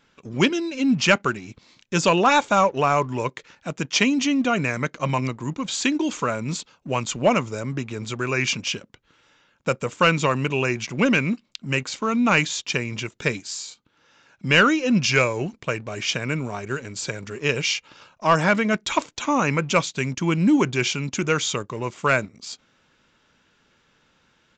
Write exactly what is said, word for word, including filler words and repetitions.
Women in Jeopardy! Is a laugh-out-loud look at the changing dynamic among a group of single friends once one of them begins a relationship. That the friends are middle-aged women makes for a nice change of pace. Mary and Joe, played by Shannon Ryder and Sandra Ish, are having a tough time adjusting to a new addition to their circle of friends.